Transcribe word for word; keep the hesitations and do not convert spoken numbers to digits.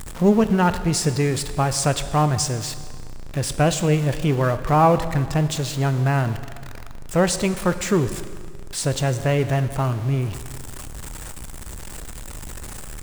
Who would not be seduced by such promises, especially if he were a proud, contentious young man, thirsting for truth, such as they then found me?